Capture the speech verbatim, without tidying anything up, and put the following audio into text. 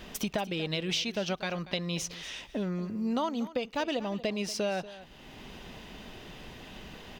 vestita bene, è riuscito a giocare un tennis um, non impeccabile, ma un tennis uh,